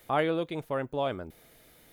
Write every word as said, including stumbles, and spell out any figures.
Are you looking for employment?